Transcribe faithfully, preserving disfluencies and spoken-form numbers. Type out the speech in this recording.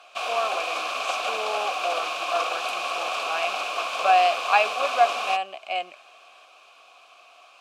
for, whether you're in school or you are working full time. But I would recommend an